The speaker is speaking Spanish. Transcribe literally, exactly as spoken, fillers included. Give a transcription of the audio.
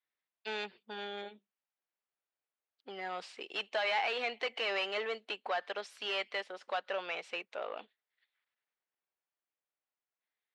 Ujú. No, sí. Y todavía hay gente que ven el veinticuatro siete esos cuatro meses y todo.